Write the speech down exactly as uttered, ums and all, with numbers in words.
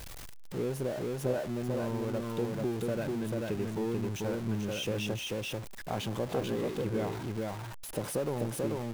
ويسرق ويسرق منه لابتوب وسرق منه تليفون وسرق منه الشاشة الشاشة عشان خاطر يبيعها يبيعها استخسرهم استخسرهم